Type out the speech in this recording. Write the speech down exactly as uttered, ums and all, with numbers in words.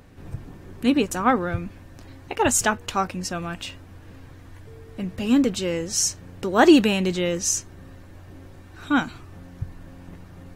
Maybe it's our room. I gotta stop talking so much. And bandages. Bloody bandages. Huh.